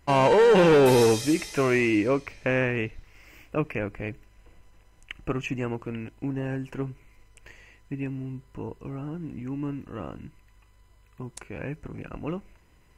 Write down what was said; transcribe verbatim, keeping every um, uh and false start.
Oh, victory, ok. Ok, ok. Procediamo con un altro. Vediamo un po'. Run, human, run. Ok, proviamolo.